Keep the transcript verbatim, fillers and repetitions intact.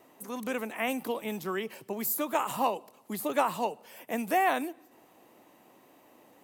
a little bit of an ankle injury, but we still got hope. We still got hope. And then